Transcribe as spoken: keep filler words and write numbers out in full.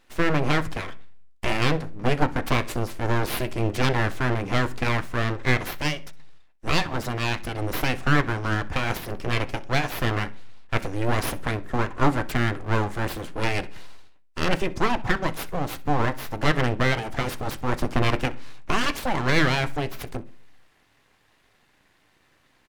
affirming healthcare and legal protections for those seeking gender-affirming healthcare from out of state. That was enacted in the safe harbor law passed in Connecticut last summer after the U S Supreme Court overturned Roe versus Wade. And if you play public school sports, the governing body of high school sports in Connecticut, they actually allow athletes to compete